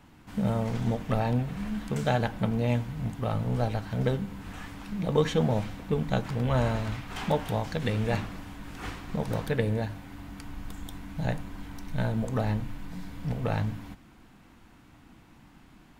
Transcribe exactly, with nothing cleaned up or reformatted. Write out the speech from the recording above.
Một đoạn chúng ta đặt nằm ngang, một đoạn chúng ta đặt thẳng đứng. Đó bước số một. Chúng ta cũng móc vỏ cách điện ra, móc vỏ cách điện ra. Đấy. À, một đoạn, một đoạn.